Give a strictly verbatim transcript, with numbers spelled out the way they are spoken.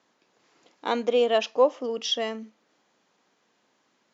андрей рожков лучшее